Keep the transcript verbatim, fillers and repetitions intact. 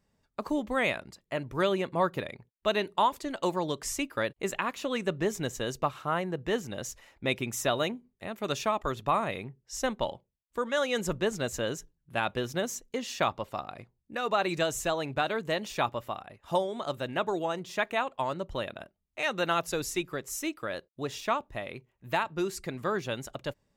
A cool brand and brilliant marketing, but an often overlooked secret is actually the businesses behind the business, making selling, and for the shoppers buying, simple. For millions of businesses, that business is Shopify. Nobody does selling better than Shopify, home of the number one checkout on the planet. And the not-so-secret secret, with Shop Pay, that boosts conversions up to